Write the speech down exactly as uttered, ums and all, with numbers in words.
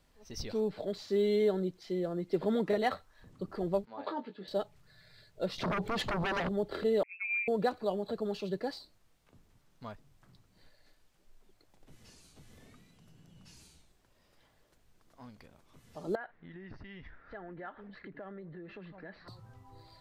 C'est sûr. Français, on était, on était vraiment galère. Donc on va vous montrer ouais. un peu tout ça. Euh, je te propose qu'on va leur montrer... On garde pour leur montrer comment on change de classe. Ouais. Hangar. Alors là, il est ici. C'est un hangar, ce qui permet de changer de classe.